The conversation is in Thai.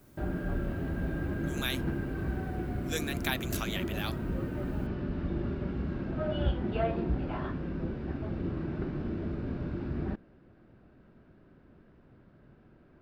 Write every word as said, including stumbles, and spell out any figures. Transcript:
รู้ไหมเรื่องนั้นกลายเป็นข่าวใหญ่ไปแล้ว